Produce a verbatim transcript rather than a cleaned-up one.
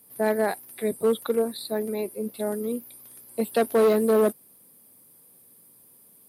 saga Crepúsculo: Soulmate Eternity está apoyando la